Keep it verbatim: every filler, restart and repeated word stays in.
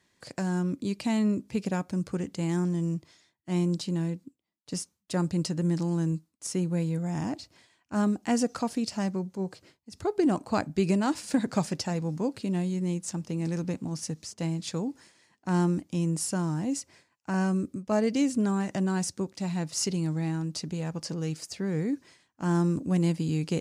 Um, you can pick it up and put it down and, and you know, just jump into the middle and see where you're at. Um, as a coffee table book, it's probably not quite big enough for a coffee table book. You know, you need something a little bit more substantial um, in size. Um, but it is ni- a nice book to have sitting around to be able to leaf through um, whenever you get